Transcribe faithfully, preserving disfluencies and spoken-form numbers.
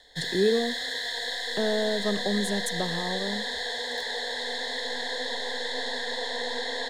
euro uh, van omzet behalen.